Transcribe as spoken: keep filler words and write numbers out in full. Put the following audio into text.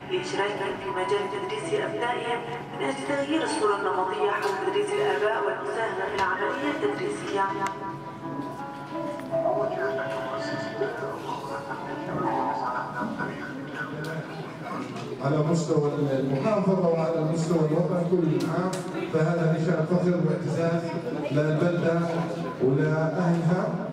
لإشراكهم في مجال تدريس أبنائهم من أجل تغيير الصورة النمطية حول تدريس الآباء والمساهمة في العملية التدريسية. على مستوى المحافظة وعلى مستوى الوطن كل عام، فهذا نشان فخر واعتزاز للبلدة ولأهلها.